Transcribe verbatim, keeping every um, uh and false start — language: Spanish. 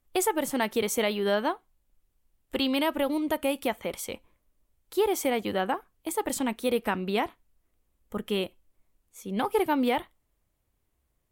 ¿Esa persona quiere ser ayudada? Primera pregunta que hay que hacerse. ¿Quiere ser ayudada? ¿Esa persona quiere cambiar? Porque si no quiere cambiar,